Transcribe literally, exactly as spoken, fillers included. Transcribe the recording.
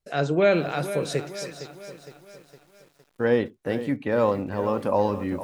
as well as for cities. Great. Thank you, Gil, and hello to all of you.